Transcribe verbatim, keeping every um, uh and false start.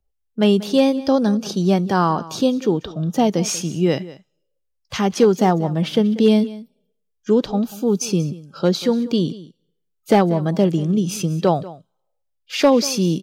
每天都能体验到天主同在的喜悦，他就在我们身边，如同父亲和兄弟，在我们的灵里行动。受洗